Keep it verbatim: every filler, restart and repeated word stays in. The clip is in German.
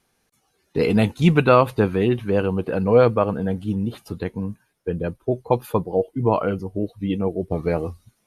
Der Energiebedarf der Welt wäre mit erneuerbaren Energien nicht zu decken, wenn der Pro-Kopf-Verbrauch überall so hoch wie in Europa wäre.